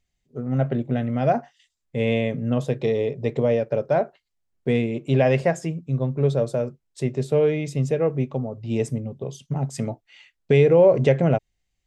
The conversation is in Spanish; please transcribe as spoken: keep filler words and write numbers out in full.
una película animada, eh, no sé qué, de qué vaya a tratar, eh, y la dejé así, inconclusa. O sea, si te soy sincero, vi como diez minutos máximo, pero ya que me la